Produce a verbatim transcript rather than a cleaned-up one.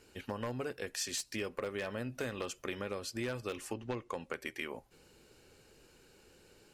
El mismo nombre existió previamente en los primeros días del fútbol competitivo.